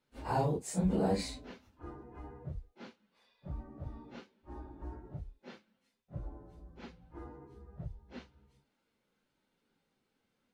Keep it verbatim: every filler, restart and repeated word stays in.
Out some blush.